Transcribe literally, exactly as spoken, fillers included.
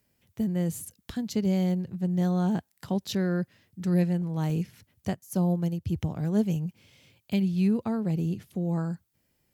than this punch it in, vanilla, culture-driven life that so many people are living. And you are ready for